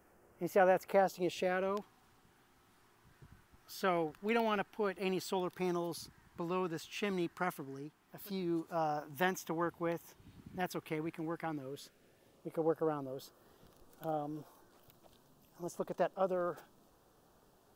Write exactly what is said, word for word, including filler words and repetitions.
You see how that's casting a shadow? So we don't want to put any solar panels below this chimney, preferably. A few uh, vents to work with. That's okay, we can work on those. We can work around those. Um, let's look at that other